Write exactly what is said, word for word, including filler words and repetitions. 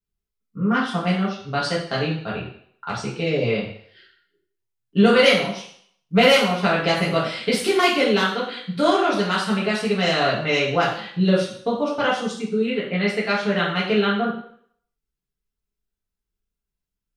Más o menos va a ser tarín parín. Así que lo veremos. Veremos a ver qué hacen con... Es que Michael Landon, todos los demás, amigas, sí que me da, me da igual. Los pocos para sustituir, en este caso, eran Michael Landon.